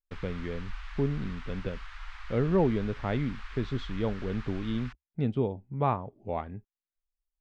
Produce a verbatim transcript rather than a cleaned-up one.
本源、婚姻等等，而肉圆的台语却是使用文读音，念作肉丸。